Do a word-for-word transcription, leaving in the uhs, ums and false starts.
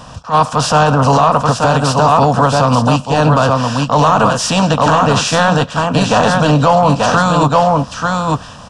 prophesy. There was a lot of prophetic stuff over us on the weekend, but a lot of it seemed to kind of share that you guys been going through, going through